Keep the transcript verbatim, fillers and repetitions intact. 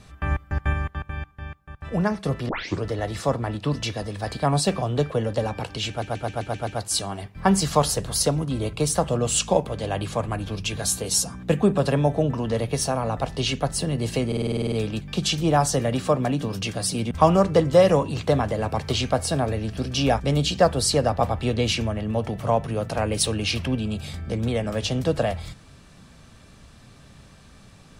Un altro pilastro della riforma liturgica del Vaticano secondo è quello della partecipazione. Anzi, forse possiamo dire che è stato lo scopo della riforma liturgica stessa, per cui potremmo concludere che sarà la partecipazione dei fedeli che ci dirà se la riforma liturgica si riuscirà. A onor del vero, il tema della partecipazione alla liturgia venne citato sia da Papa Pio decimo nel motu proprio tra le sollecitudini del millenovecentotre,